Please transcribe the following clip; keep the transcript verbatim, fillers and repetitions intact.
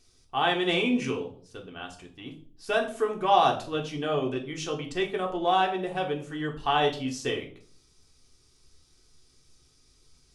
I am an angel, said the master thief, sent from God to let you know that you shall be taken up alive into heaven for your piety's sake.